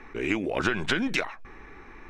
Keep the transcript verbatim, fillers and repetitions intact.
给我认真点儿！